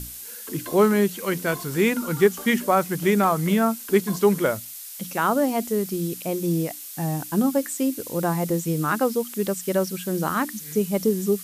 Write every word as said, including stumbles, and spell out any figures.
Ich freue mich, euch da zu sehen. Und jetzt viel Spaß mit Lena und mir. Licht ins Dunkle. Ich glaube, hätte die Elli äh, Anorexie oder hätte sie Magersucht, wie das jeder so schön sagt, sie hätte so